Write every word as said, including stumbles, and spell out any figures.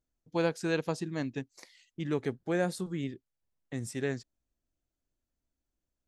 puede acceder fácilmente y lo que pueda subir en silencio.